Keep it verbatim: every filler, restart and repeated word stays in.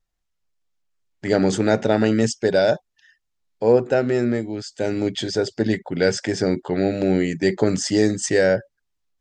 digamos, una trama inesperada. O también me gustan mucho esas películas que son como muy de conciencia,